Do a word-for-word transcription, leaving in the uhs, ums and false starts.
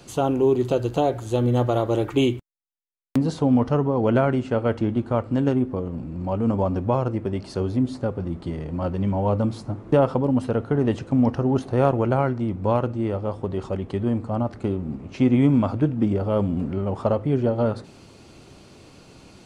سان لوري ته د تګ زمینه برابره کړي. پنځه سوه موټر به ولاړ شي، هغه ټي ډي کارت نه لري، په مالونه باندې بار دي، په دې کې سوزیم شته، په دې کې معدني مواد هم شته. دا خبر مو سره کړې ده چې کوم موټر اوس تیار ولاړ دي، بار دي، هغه خو د خالي کېدو امکانات که چیرې وي محدود وي، هغه خرابېږي. هغه